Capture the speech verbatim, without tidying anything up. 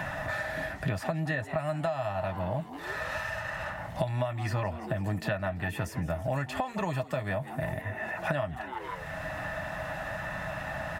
그리고 선재 사랑한다 라고 엄마 미소로 문자 남겨주셨습니다. 오늘 처음 들어오셨다고요? 네, 환영합니다.